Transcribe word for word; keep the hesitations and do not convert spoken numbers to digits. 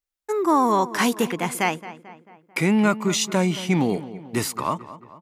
番号を書いてください。見学したい日もですか？